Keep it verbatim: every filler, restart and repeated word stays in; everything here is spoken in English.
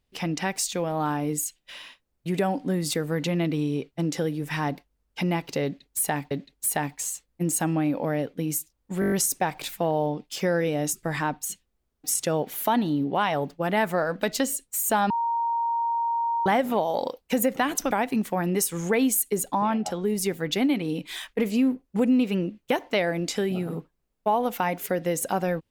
contextualize, you don't lose your virginity until you've had connected sex, sex in some way, or at least respectful, curious, perhaps still funny, wild, whatever, but just some level. Because if that's what we're driving for, and this race is on yeah. to lose your virginity, but if you wouldn't even get there until you uh-huh. qualified for this other